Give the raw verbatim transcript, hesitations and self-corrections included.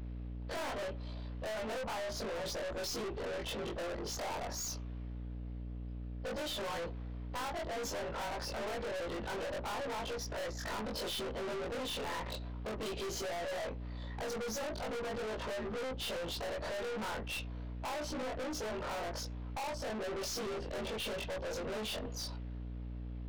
Currently, there are no biosimilars that have received interchangeability status. Additionally, tablet insulin products are regulated under the Biologics Based Competition and Innovation Act, or B P C I A. As a result of a regulatory rule change that occurred in March, biosimilar insulin products also may receive interchangeable designations.